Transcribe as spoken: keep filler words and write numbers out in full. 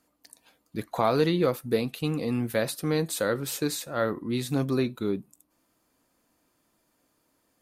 The quality of banking and investment services are reasonably good.